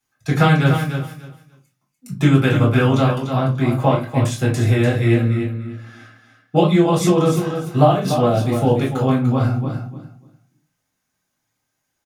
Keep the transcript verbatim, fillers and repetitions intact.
To kind of, kind of do a bit of a build-up, I'd be quite interested to hear in what your sort of lives were before Bitcoin were.